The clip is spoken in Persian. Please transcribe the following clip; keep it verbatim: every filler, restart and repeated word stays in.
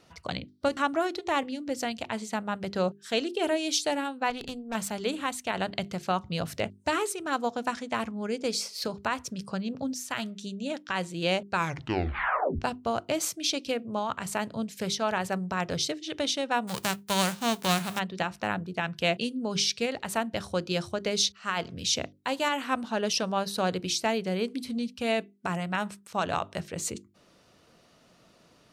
کنین. با همراهتون در میون بذارین که عزیزم من به تو خیلی گرایش دارم ولی این مسئله‌ای هست که الان اتفاق میفته. بعضی مواقع وقتی در موردش صحبت میکنیم اون سنگینی قضیه برداشت و باعث میشه که ما اصلا اون فشار ازمون برداشته بشه و بارها بارها من تو دفترم دیدم که این مشکل اصلا به خودی خودش حل میشه. اگر هم حالا شما سوال بیشتری دارید میتونید که برای من فالوآپ بفرستید.